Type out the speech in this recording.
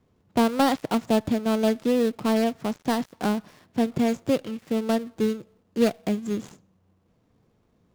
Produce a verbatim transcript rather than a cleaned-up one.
but much of the technology required for such a fantastic instrument didn't yet exist.